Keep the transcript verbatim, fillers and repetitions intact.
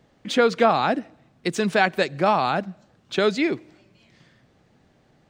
You chose God. It's in fact that God chose you.